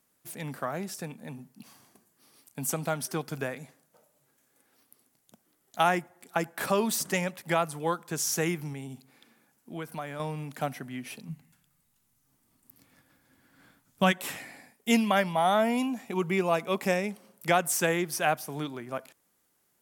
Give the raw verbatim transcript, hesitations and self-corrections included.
in Christ and, and, and sometimes still today. I, I co-stamped God's work to save me with my own contribution. Like, in my mind, it would be like, okay, God saves, absolutely. Like,